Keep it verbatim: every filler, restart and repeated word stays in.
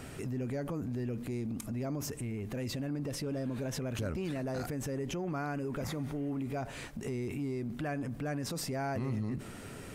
de lo que ha, de lo que digamos eh, tradicionalmente ha sido la democracia en la Argentina, claro. la defensa de derechos humanos, educación pública, eh, plan, planes sociales. Uh-huh.